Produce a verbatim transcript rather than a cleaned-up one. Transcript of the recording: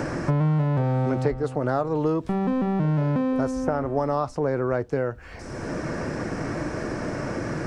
I'm going to take this one out of the loop. That's the sound of one oscillator right there.